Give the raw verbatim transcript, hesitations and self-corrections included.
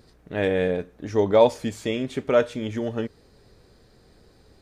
é, jogar o suficiente para atingir um ranking